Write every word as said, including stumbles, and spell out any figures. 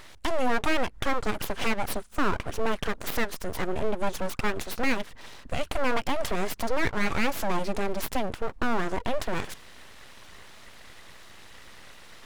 In the organic complex of habits of thought which make up the substance of an individual's conscious life, the economic interest does not lie isolated and distinct from all other interests.